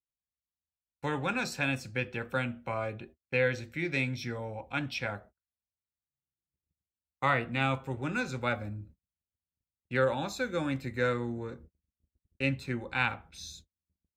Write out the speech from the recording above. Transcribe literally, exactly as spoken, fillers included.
For Windows ten, it's a bit different, but there's a few things you'll uncheck. All right, now for Windows eleven, you're also going to go into Apps.